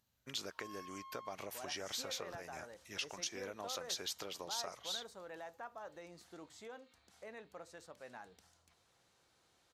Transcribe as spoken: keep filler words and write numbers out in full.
Els d'aquella lluita van refugiar-se a Sardenya i es consideren els ancestres dels sars.